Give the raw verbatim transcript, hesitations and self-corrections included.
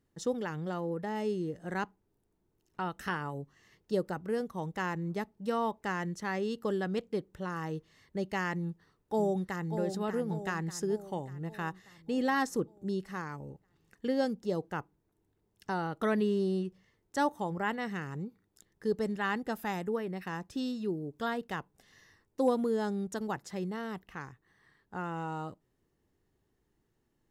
ช่วงหลังเราได้รับข่าวเกี่ยวกับเรื่องของการยักยอกการใช้กลเม็ดเด็ดพลายในการโกงกันโดยเฉพาะเรื่องของการซื้อของนะคะนี่ล่าสุดมีข่าวเรื่องเกี่ยวกับกรณีเจ้าของร้านอาหารคือเป็นร้านกาแฟด้วยนะคะที่อยู่ใกล้กับตัวเมืองจังหวัดชัยนาทค่ะ